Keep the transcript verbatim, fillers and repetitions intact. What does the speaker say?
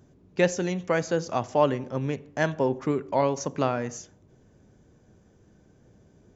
Gasoline prices are falling amid ample crude oil supplies.